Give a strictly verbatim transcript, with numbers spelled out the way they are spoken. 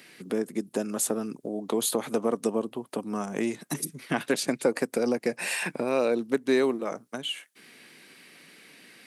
بارد جدا مثلا، واتجوزت واحدة باردة برضو، طب ما ايه؟ عارف انت كنت اقول لك إيه؟ اه البيت بيولع ماشي.